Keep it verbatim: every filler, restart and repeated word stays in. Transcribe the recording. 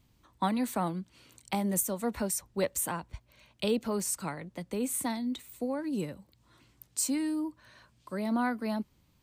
on your phone, and the Silver Post whips up a postcard that they send for you to grandma or grandpa